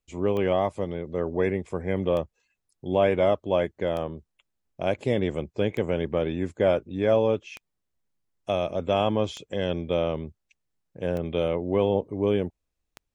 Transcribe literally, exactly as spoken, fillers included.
really often they're waiting for him to light up. Like um, I can't even think of anybody. You've got Yelich, uh, Adames, and um, and uh, Will William